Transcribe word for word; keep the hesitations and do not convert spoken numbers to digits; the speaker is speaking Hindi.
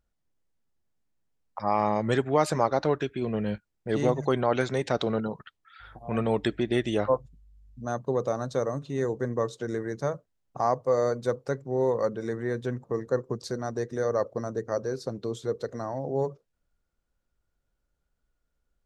हाँ, मेरी बुआ से मांगा था ओटीपी उन्होंने। मेरी कि बुआ को कोई नॉलेज नहीं था, तो उन्होंने हाँ, उन्होंने ओटीपी दे दिया। तो मैं आपको बताना चाह रहा हूँ कि ये ओपन बॉक्स डिलीवरी था। आप अ, जब तक वो डिलीवरी एजेंट खोलकर खुद से ना देख ले और आपको ना दिखा दे, संतुष्ट जब तक ना हो वो